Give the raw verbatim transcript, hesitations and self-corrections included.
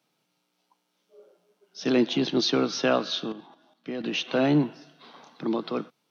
Excelentíssimo senhor Celso Pedro Stein, promotor